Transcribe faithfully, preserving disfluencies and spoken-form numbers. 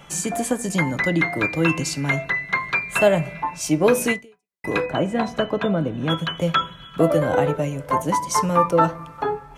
実質殺人のトリックを解いてしまい、さらに死亡推定時刻を改ざんしたことまで見破って僕のアリバイを崩してしまうとは。